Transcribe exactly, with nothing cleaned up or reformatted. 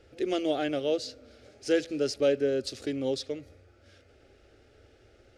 Immer nur einer raus. Selten, dass beide zufrieden rauskommen.